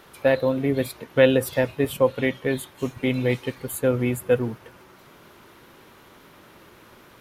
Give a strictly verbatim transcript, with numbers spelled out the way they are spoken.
that only well-established operators would be invited to service the route.